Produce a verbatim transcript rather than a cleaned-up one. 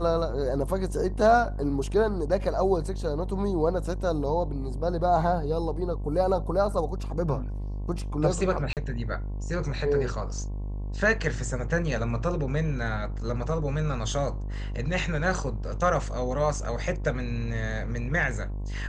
لا لا انا فاكر ساعتها المشكله ان ده كان اول سيكشن اناتومي، وانا ساعتها اللي هو بالنسبه لي بقى ها يلا بينا الكليه. انا الكليه اصلا ما كنتش حاببها، ما كنتش الكليه طب كنت سيبك من حابب. الحته دي بقى، سيبك من الحته دي ايه خالص. فاكر في سنه تانية لما طلبوا منا لما طلبوا منا نشاط ان احنا ناخد طرف او راس او حته من من معزه